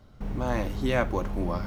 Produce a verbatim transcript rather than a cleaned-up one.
ไม่เหี้ยปวดหัว